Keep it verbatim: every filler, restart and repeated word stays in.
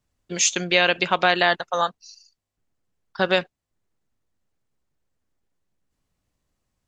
görmüştüm bir ara bir haberlerde falan. Tabii.